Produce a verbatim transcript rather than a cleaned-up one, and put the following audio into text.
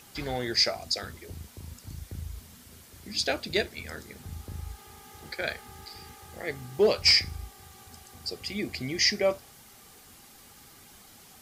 in all your shots, aren't you? You're just out to get me, aren't you? Okay. Alright, Butch. It's up to you. Can you shoot out...